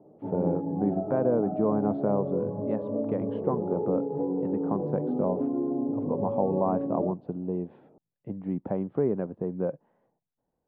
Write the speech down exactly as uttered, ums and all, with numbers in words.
for moving better, enjoying ourselves, and yes, getting stronger, but in the context of I've got my whole life that I want to live injury pain free and everything, that